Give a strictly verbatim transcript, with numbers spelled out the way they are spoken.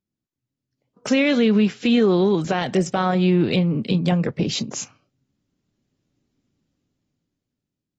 Clearly, we feel that there's value in, in younger patients.